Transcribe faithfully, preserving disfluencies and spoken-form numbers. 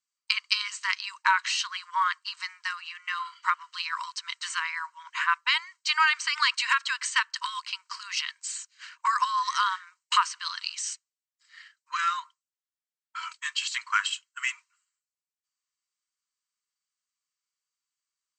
it is that you actually want, even though you know probably your ultimate desire won't happen. Do you know what I'm saying? Like, do you have to accept all conclusions or all um possibilities? Well, interesting question. I mean,